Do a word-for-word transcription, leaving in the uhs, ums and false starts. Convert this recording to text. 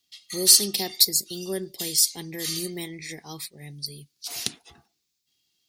Wilson kept his England place under new manager Alf Ramsey.